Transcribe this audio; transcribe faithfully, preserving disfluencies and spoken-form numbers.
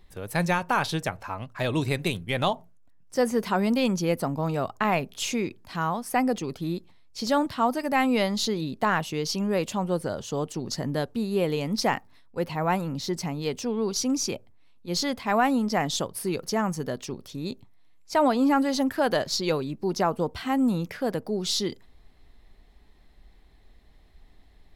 则参加大师讲堂还有露天电影院哦。这次桃园电影节总共有爱、趣、桃三个主题，其中桃这个单元是以大学新锐创作者所组成的毕业联展，为台湾影视产业注入新血，也是台湾影展首次有这样子的主题。像我印象最深刻的是有一部叫做《潘尼克》的故事。